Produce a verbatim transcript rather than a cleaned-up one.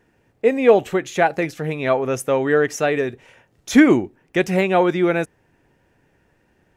In the old Twitch chat, thanks for hanging out with us, though. We are excited to get to hang out with you, and as